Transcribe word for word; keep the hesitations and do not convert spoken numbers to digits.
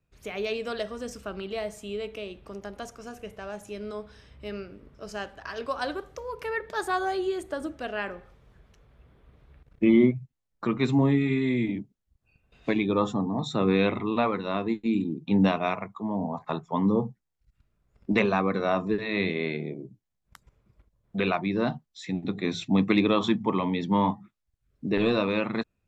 se haya ido lejos de su familia así, de que con tantas cosas que estaba haciendo, eh, o sea, algo, algo tuvo que haber pasado ahí, está súper raro. Sí, creo que es muy peligroso, ¿no? Saber la verdad y indagar como hasta el fondo de la verdad de, de la vida. Siento que es muy peligroso y por lo mismo debe de haber